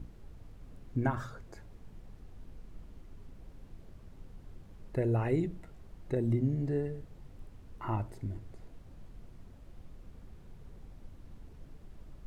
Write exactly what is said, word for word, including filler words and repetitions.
Nacht. Der Leib der Linde atmet.